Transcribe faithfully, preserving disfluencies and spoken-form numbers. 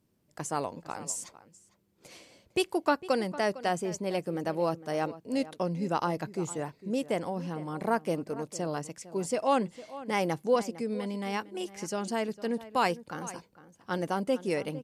Casalon kanssa. Pikku Kakkonen täyttää siis neljäkymmentä vuotta ja nyt on hyvä aika kysyä, miten ohjelma on rakentunut sellaiseksi kuin se on näinä vuosikymmeninä ja miksi se on säilyttänyt paikkansa. Annetaan tekijöiden